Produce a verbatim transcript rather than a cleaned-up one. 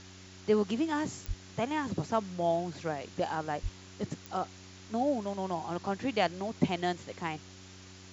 They were giving us, telling us about some monks, right? They are like, it's uh no, no, no, no. On the contrary, there are no tenants, that kind.